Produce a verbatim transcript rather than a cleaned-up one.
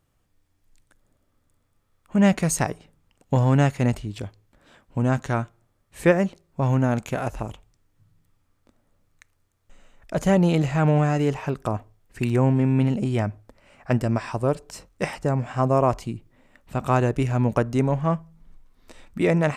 هناك سعي وهناك نتيجة، هناك فعل وهناك أثر. أتاني إلهام هذه الحلقة في يوم من الأيام عندما حضرت إحدى محاضراتي، فقال بها مقدمها بأن